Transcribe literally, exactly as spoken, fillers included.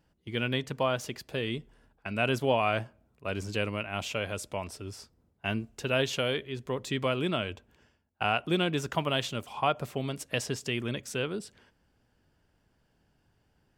you're going to need to buy a six P, and that is why, ladies and gentlemen, our show has sponsors. And today's show is brought to you by Linode. Uh, Linode is a combination of high-performance S S D Linux servers